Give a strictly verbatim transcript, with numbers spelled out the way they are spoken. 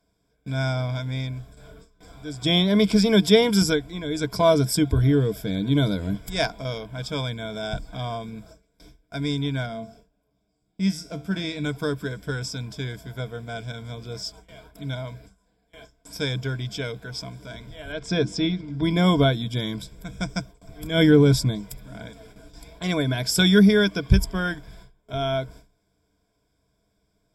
No, I mean, does James? I mean, because you know, James is a you know he's a closet superhero fan. You know that, right? Yeah. Oh, I totally know that. Um, I mean, you know, he's a pretty inappropriate person too. If you've ever met him, he'll just, you know, say a dirty joke or something. Yeah, that's it. See, we know about you, James. We know you're listening. Right. Anyway, Max, so you're here at the Pittsburgh. Uh,